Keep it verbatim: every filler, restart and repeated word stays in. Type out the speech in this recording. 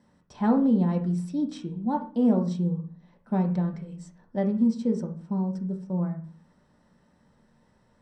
"Tell me, I beseech you, what ails you?" cried Dantes, letting his chisel fall to the floor.